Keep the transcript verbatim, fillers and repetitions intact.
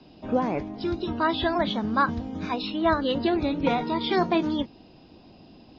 Quiet， 究竟发生了什么？还需要研究人员将设备密